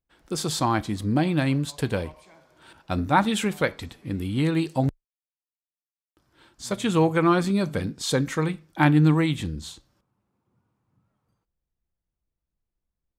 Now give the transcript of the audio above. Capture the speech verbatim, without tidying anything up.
the Society's main aims today, and that is reflected in the yearly on such as organising events centrally and in the regions,